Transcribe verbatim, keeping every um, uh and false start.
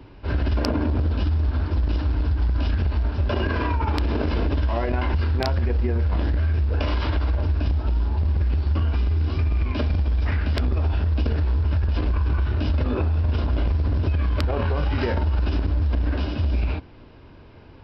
Alright, now, now to get the other car. Don't, don't you dare.